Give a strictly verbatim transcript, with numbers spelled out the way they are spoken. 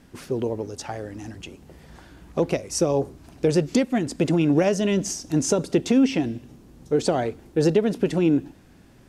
filled orbital that's higher in energy. Okay, so there's a difference between resonance and substitution, or sorry, there's a difference between